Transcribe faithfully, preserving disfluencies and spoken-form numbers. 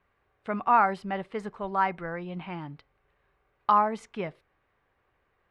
from R's metaphysical library in hand. R's gift.